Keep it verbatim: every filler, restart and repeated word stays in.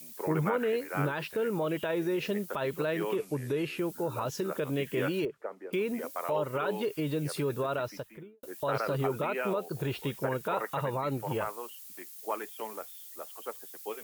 उन्होंने national monetization pipeline के उद्देश्यों को हासिल करने के लिए केंद्र और राज्य एजेंसियों द्वारा सक्रिय और सहयोगात्मक दृष्टिकोण का आह्वान किया।